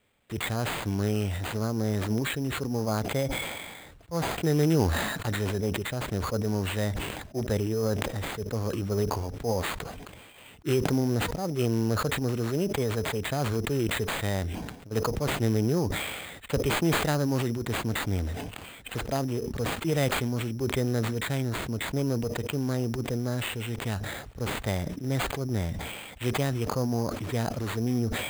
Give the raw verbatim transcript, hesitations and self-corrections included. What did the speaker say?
І час ми з вами змушені формувати постне меню, адже за деякий час ми входимо вже у період Святого і Великого посту. І тому насправді ми хочемо зрозуміти за цей час, готуючи це великопостне меню, що пісні страви можуть бути смачними. Що справді прості речі можуть бути надзвичайно смачними, бо таким має бути наше життя. Просте, нескладне. Життя, в якому, я розумію,